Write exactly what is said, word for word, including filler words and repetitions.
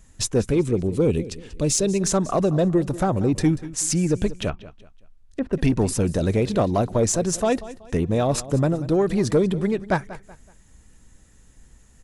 the favorable verdict by sending some other member of the family to see the picture. If the people so delegated are likewise satisfied, they may ask the man at the door if he is going to bring it back.